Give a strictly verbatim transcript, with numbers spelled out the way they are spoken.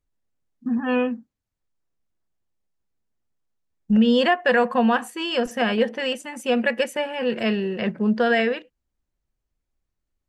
Ujú. Mira, pero ¿cómo así? O sea, ellos te dicen siempre que ese es el, el, el punto débil.